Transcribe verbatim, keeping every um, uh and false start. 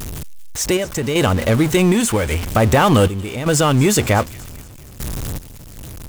Stay up to date on everything newsworthy by downloading the Amazon Music app